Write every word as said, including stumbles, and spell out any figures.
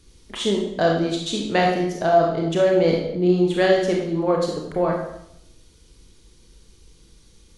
of these cheap methods of enjoyment means relatively more to the poor.